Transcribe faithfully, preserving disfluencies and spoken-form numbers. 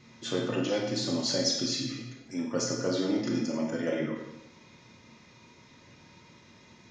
I suoi progetti sono site-specific e in queste occasioni utilizza materiali loro.